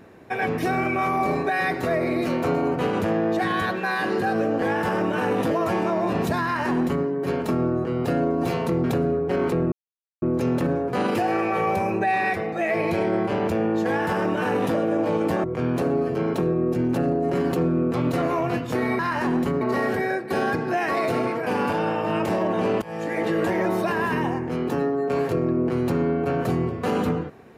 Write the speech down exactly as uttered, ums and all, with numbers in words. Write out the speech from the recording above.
Come on back, baby. Try my loving dynamite one more time. Come on back, baby. Try my loving one more. I'm gonna try to do a good thing. I'm gonna treat you real fine.